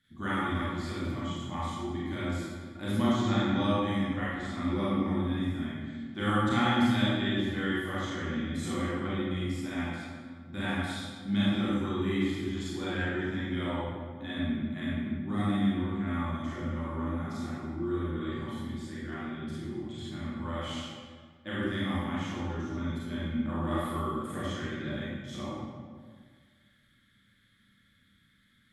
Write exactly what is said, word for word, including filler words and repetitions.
grounded, like you said, as much as possible because as much as I love being in practice and I love it more than anything, there are times that it is very frustrating. And so everybody needs that that method of relief to just let everything go. And and running and working out on the treadmill or running outside really, really helps me to stay grounded and to just kind of brush everything off my shoulders when it's been a rough or frustrated day. So